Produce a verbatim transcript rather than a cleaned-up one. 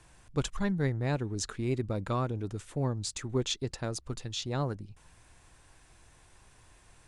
But primary matter was created by God under the forms to which it has potentiality.